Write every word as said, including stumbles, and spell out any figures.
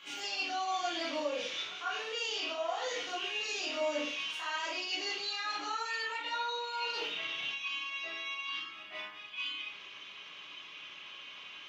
गोल गोल हम भी गोल तुम भी गोल सारी दुनिया गोल मटोल।